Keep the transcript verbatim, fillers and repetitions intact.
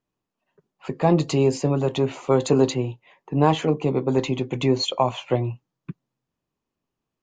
Fecundity is similar to fertility, the natural capability to produce offspring.